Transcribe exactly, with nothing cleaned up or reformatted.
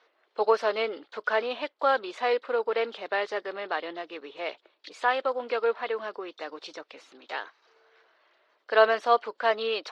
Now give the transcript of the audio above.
보고서는 북한이 핵과 미사일 프로그램 개발 자금을 마련하기 위해 사이버 공격을 활용하고 있다고 지적했습니다. 그러면서 북한이